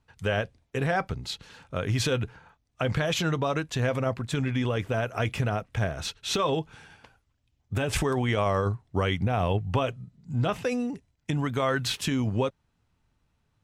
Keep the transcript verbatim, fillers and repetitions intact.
that it happens. Uh, he said, I'm passionate about it. To have an opportunity like that, I cannot pass. So that's where we are right now, but nothing in regards to what